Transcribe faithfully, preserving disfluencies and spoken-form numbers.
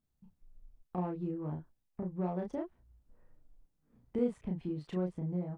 Are you a, a relative? This confused Joyce anew.